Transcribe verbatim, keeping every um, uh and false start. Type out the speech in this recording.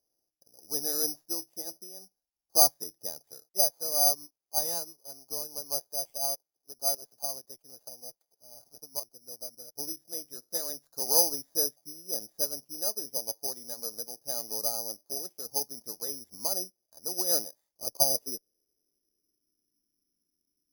And the winner and still champion, prostate cancer. Yeah, so um, I am. I'm growing my mustache out, regardless of how ridiculous I look uh, for the month of November. Police Major Ferenc Karolyi says he and seventeen others on the forty-member Middletown, Rhode Island force are hoping to raise money and awareness. Our policy is